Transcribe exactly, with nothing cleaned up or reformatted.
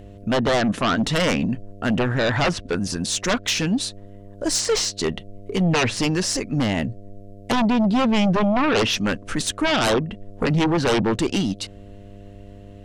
Madame Fontaine, under her husband's instructions, assisted in nursing the sick man and in giving the nourishment prescribed when he was able to eat.